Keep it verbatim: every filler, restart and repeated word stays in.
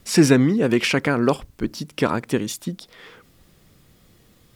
ses amis avec chacun leurs petites caractéristiques.